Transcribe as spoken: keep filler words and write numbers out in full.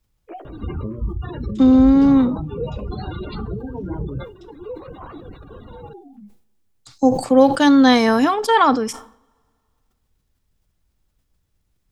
음. 어 그렇겠네요. 형제라도 있